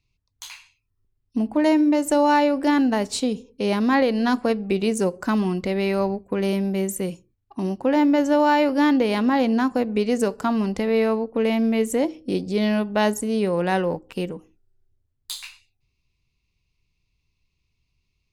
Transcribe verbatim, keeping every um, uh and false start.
Mukulembeze wa Uganda ki eyamala ennaku ebbiri zokka mu ntebe y'obukulembeze? Omukulembeze wa Uganda eyamala ennaku ebbiri zokka mu ntebe y'obukulembeze ye General Bazilio Olalo Okello.